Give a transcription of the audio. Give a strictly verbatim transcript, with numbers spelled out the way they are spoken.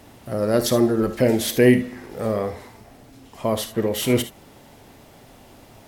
Uh, that's under the Penn State uh, hospital system.